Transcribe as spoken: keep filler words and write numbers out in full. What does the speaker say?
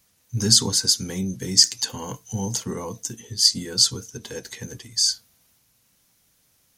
This was his main bass guitar all throughout his years with the Dead Kennedys.